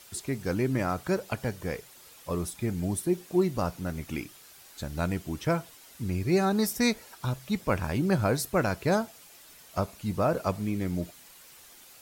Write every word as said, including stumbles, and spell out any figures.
उसके गले में आकर अटक गए और उसके मुंह से कोई बात ना निकली। चंदा ने पूछा, मेरे आने से आपकी पढ़ाई में हर्ष पड़ा क्या? अब की बार अवनी ने मुंह